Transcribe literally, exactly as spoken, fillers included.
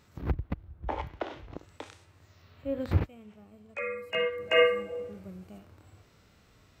फिर उसके एंड्रॉइड लगने से बनता है।